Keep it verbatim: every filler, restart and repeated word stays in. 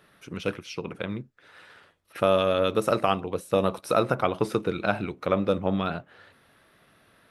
مشاكل في الشغل، فاهمني؟ فده سألت عنه. بس انا كنت سألتك على قصة الاهل والكلام ده، ان هم